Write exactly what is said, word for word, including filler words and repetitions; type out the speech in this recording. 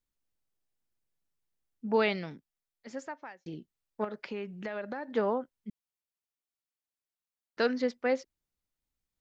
Bueno, eso está fácil, porque la verdad yo, entonces pues